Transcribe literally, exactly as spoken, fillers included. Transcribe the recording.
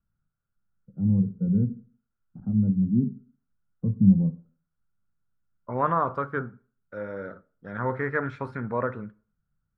أنور السادات، محمد نجيب، حسني مبارك. هو انا اعتقد آه يعني هو كده كده مش حسني مبارك،